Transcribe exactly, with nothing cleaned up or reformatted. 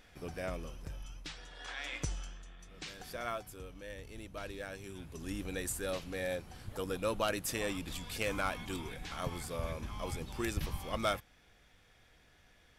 Go download that. Shout out to, man, anybody out here who believe in themselves, man. Don't let nobody tell you that you cannot do it. I was um I was in prison for I'm not